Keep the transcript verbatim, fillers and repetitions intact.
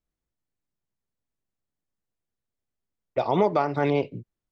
Ya ama ben hani